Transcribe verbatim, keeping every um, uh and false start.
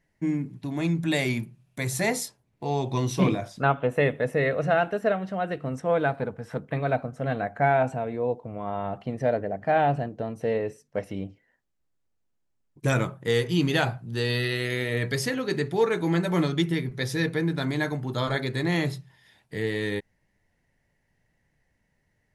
Mm, ¿Tu main play, P Cs o Sí, consolas? no, P C, P C. O sea, antes era mucho más de consola, pero pues tengo la consola en la casa, vivo como a quince horas de la casa, entonces, pues sí. Claro, eh, y mirá, de P C lo que te puedo recomendar, bueno, viste que P C depende también la computadora que tenés.